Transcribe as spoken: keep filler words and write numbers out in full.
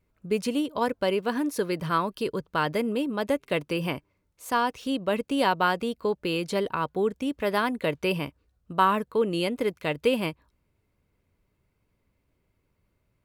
बिजली और परिवहन सुविधाओं के उत्पादन में मदद करते हैं, साथ ही बढ़ती आबादी को पेयजल आपूर्ति प्रदान करते हैं, बाढ़ को नियंत्रित करते हैं